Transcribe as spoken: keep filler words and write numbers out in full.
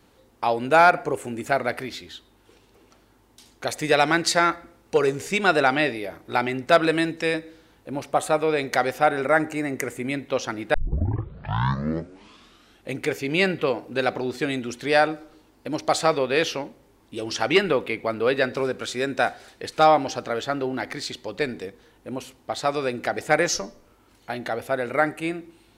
ahondar, profundizar la crisis. Castilla-La Mancha, por encima de la media, lamentablemente hemos pasado de encabezar el ranking en crecimiento sanitario, en crecimiento de la producción industrial, hemos pasado de eso, y aun sabiendo que cuando ella entró de presidenta estábamos atravesando una crisis potente, hemos pasado de encabezar eso a encabezar el ranking